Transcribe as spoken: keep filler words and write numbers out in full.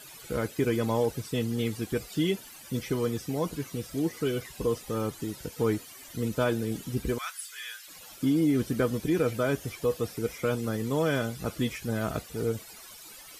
Акира Ямаока семь дней в заперти, ничего не смотришь, не слушаешь, просто ты такой ментальной депривации, и у тебя внутри рождается что-то совершенно иное, отличное от